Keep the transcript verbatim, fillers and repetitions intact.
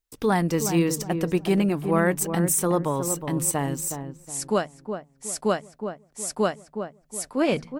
Splend is used at the beginning of words and syllables and says squat, squat, squat, squid.